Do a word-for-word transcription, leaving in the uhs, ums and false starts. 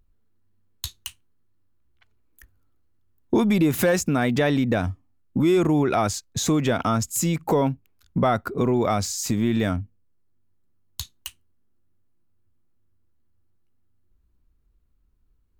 Who be the first Naija leader wey rule as soldier and still come back rule as civilian?